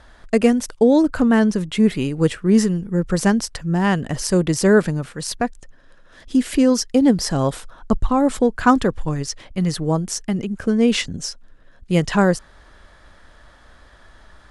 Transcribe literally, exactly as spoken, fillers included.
Against all the commands of duty which reason represents to man as so deserving of respect, he feels in himself a powerful counterpoise in his wants and inclinations. The entire